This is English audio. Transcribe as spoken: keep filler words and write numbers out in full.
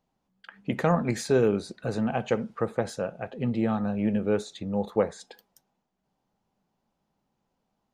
He currently serves as an adjunct professor at Indiana University Northwest.